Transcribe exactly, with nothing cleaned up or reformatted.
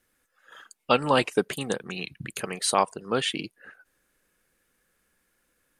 Unlike the peanut meat becoming soft and mushy.